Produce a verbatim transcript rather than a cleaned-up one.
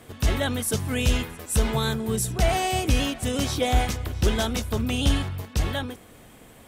And love me so free, someone who's ready to share. Will love me for me, and love me.